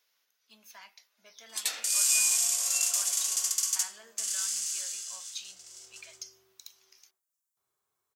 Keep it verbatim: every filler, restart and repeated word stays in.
In fact, Bertalanffy organic ecology paralleled the learning theory of Jean Piaget.